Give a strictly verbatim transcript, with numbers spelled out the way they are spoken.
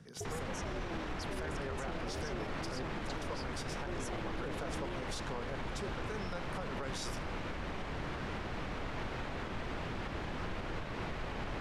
It's the family around this film, so that's what makes us happy. I wonder if that's what makes Sky happy too, but then that kind of race